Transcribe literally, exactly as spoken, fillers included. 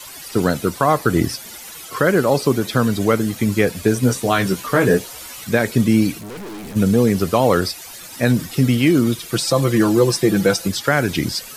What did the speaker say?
to rent their properties. Credit also determines whether you can get business lines of credit that can be literally in the millions of dollars and can be used for some of your real estate investing strategies.